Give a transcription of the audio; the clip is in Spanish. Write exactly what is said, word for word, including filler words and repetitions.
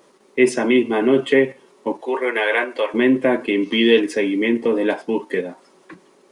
Esa misma noche, ocurre una gran tormenta que impide el seguimiento de las búsquedas.